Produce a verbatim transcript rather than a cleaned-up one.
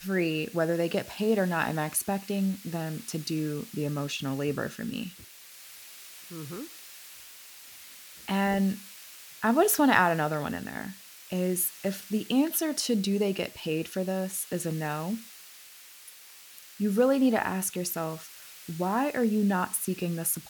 free, whether they get paid or not. I'm expecting them to do the emotional labor for me. Mm-hmm. And I just want to add another one in there, is if the answer to do they get paid for this is a no, you really need to ask yourself, why are you not seeking the support